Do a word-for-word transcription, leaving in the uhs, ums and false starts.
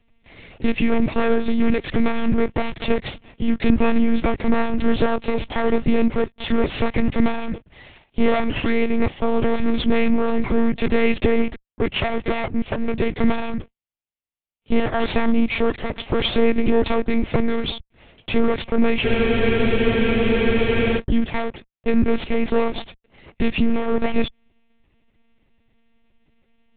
If you impose a Unix command with backticks, you can then use that command's results as part of the input to a second command. Here I'm creating a folder whose name will include today's date, which I've gotten from the date command. Here are some neat shortcuts for saving your typing fingers. Two exclamations. You type, in this case lost, if you know that is